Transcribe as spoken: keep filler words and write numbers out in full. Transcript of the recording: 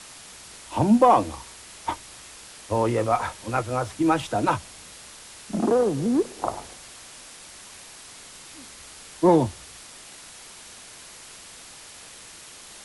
ハンバーガー。そういえばお腹が空きましたな。うん。うん。